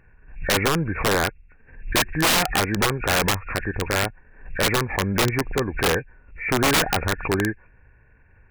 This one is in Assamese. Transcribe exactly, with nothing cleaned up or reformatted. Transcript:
এজন বিষয়াক এতিয়া আজীৱন কাৰাবাস খাটি থকা এজন সন্দেহযুক্ত লোকে ছুৰীৰে আঘাত কৰি